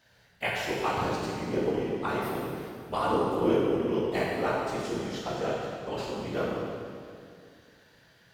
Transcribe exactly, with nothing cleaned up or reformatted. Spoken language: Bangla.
একশো আঠাশ জিবি মেমোরির আইফোন বারো প্রো এর মূল্য এক লাখ ছেচল্লিশ হাজার নশো নিরানব্বই।